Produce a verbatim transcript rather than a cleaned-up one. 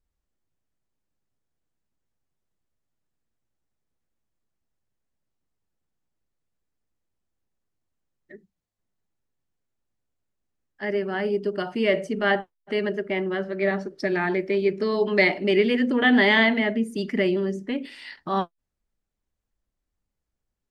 अरे वाह, ये तो काफी अच्छी बात है। मतलब कैनवास वगैरह आप सब चला लेते हैं, ये तो मैं मेरे लिए तो थोड़ा नया है, मैं अभी सीख रही हूँ इस पे।